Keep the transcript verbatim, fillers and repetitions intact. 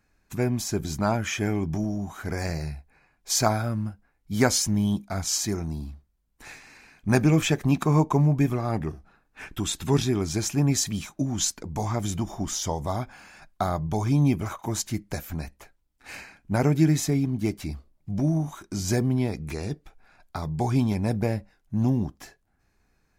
tvem se vznášel Bůh Ré, sám, jasný a silný. Nebylo však nikoho, komu by vládl. Tu stvořil ze sliny svých úst boha vzduchu Sova a bohyni vlhkosti Tefnet. Narodili se jim děti, bůh země Geb a bohyně nebe Nút.